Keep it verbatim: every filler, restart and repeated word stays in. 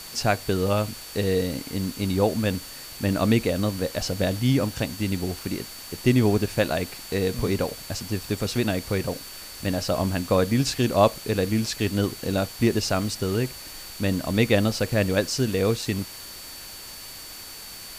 tak bedre øh, end, end i år, men, men om ikke andet, altså være lige omkring det niveau, fordi at, at det niveau, det falder ikke øh, på et år, altså det, det forsvinder ikke på et år, men altså om han går et lille skridt op, eller et lille skridt ned, eller bliver det samme sted, ikke? Men om ikke andet, så kan han jo altid lave sin